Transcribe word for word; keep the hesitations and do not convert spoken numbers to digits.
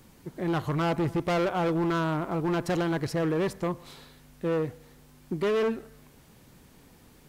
en la jornada principal alguna, alguna charla en la que se hable de esto. Eh, Gödel